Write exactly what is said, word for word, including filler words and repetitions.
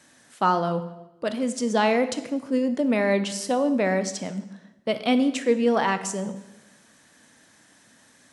follow, but his desire to conclude the marriage so embarrassed him that any trivial accident